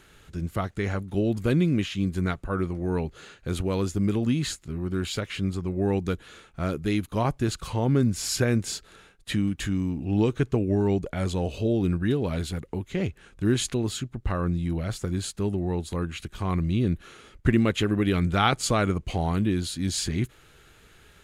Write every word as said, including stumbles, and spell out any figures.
In fact, they have gold vending machines in that part of the world, as well as the Middle East, where there's sections of the world that uh, they've got this common sense to to look at the world as a whole and realize that, okay, there is still a superpower in the U S that is still the world's largest economy, and pretty much everybody on that side of the pond is is safe.